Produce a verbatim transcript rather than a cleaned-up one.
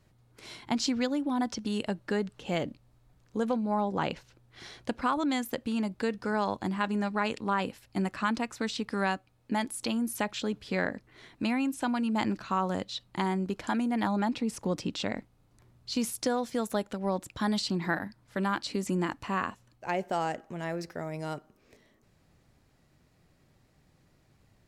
And she really wanted to be a good kid, live a moral life. The problem is that being a good girl and having the right life in the context where she grew up meant staying sexually pure, marrying someone you met in college, and becoming an elementary school teacher. She still feels like the world's punishing her for not choosing that path. I thought when I was growing up,